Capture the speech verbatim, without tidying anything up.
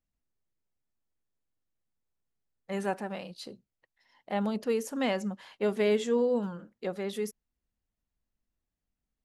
Exatamente. É muito isso mesmo. Eu vejo, eu vejo isso